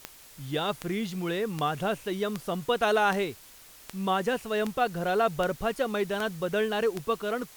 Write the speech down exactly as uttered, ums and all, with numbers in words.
या फ्रीजमुळे माझा संयम संपत आला आहे. माझ्या स्वयंपाकघराला बर्फाच्या मैदानात बदलणारे उपकरण